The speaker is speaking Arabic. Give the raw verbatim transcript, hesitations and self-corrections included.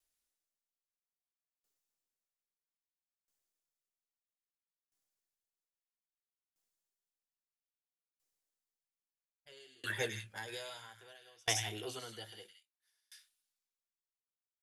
حلو، حلو. إجابة هاعتبرها إجابة صحيحة، الأذن الداخلية.